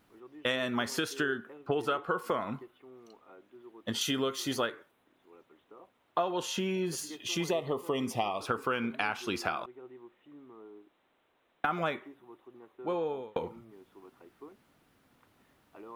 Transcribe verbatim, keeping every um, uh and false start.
And my sister pulls up her phone, and she looks, she's like, oh, well, she's she's at her friend's house, her friend Ashley's house. I'm like, whoa, whoa, whoa.